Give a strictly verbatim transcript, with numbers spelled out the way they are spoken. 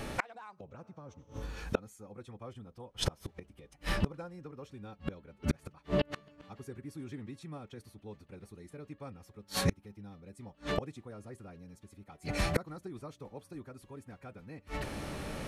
Obrati pažnju. Danas obraćamo pažnju na to šta su etikete. Dobar dan i dobrodošli na Beograd dvesta dva. Ako se pripisuju živim bićima, često su plod predrasuda i stereotipa, nasuprot etiketi na, recimo, odeći koja zaista daje njene specifikacije. Kako nastaju, zašto opstaju, kada su korisne, a kada ne.